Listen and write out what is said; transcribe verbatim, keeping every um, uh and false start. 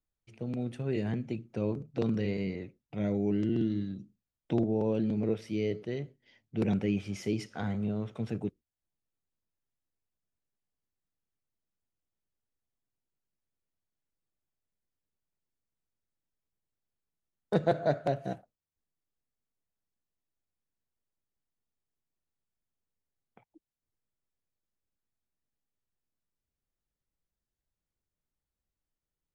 He visto muchos videos en TikTok donde Raúl tuvo el número siete durante dieciséis años consecutivos.